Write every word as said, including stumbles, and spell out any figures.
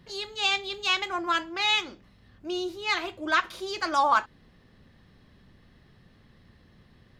ยิ้มแย้มยิ้มแย้มเป็นวันๆแม่งมีเฮียอะไรให้กูรับขี้ตลอด